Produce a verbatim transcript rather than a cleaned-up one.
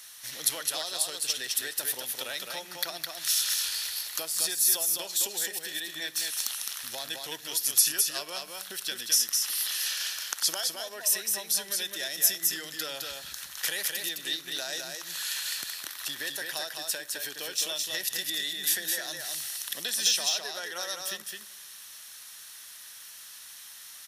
Uns war klar, dass heute schlechte Wetterfront reinkommen kann. Dass es jetzt dann doch so heftig regnet, war nicht prognostiziert, aber hilft ja nichts. Soweit wir aber gesehen haben, sind wir nicht die Einzigen, die unter kräftigem Regen leiden. Die Wetterkarte zeigt ja für Deutschland heftige Regenfälle an. Und das ist schade, weil gerade am Finn